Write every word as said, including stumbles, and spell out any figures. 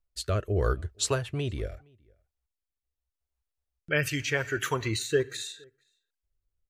dot org slash media. Matthew chapter twenty-six.